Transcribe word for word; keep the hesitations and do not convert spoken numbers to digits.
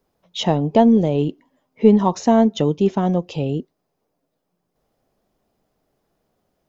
長庚里勸學生早啲返屋企